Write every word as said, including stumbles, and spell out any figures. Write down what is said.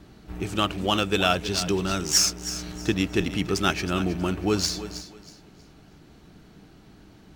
if not one of the largest donors to the, to the People's National Movement, was